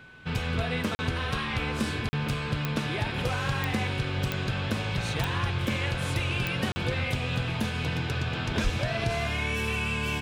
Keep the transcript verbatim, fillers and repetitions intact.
But in my eyes, yeah, I cry. I can't see the pain, the pain.